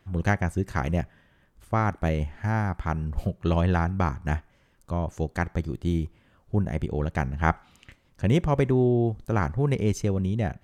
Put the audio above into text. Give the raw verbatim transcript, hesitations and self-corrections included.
มูลค่าการซื้อขายเนี่ยฟาดไป ห้าพันหกร้อย ล้านบาทนะก็โฟกัสไปอยู่ที่หุ้น ไอ พี โอ แล้วกันนะครับคราวนี้พอไปดูตลาดหุ้นในเอเชียวันนี้เนี่ย